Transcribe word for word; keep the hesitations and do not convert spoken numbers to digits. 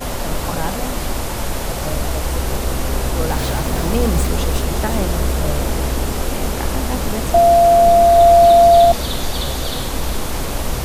קולורדו, הוא הולך שעה פעמים, מסלול של שנתיים, וככה הגעתי בעצם.